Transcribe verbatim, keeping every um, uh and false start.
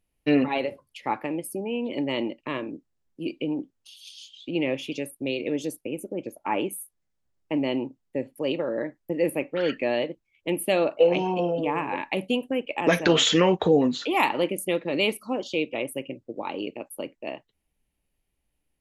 mm. by the truck, I'm assuming. And then, um, you, and, you know, she just made, it was just basically just ice and then the flavor, but it was like really good. And so, oh. I think, yeah, I think like, as like a, those snow cones. Yeah. Like a snow cone. They just call it shaved ice, like in Hawaii. That's like the,